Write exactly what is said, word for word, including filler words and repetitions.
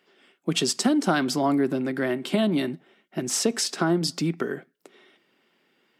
which is ten times longer than the Grand Canyon and six times deeper.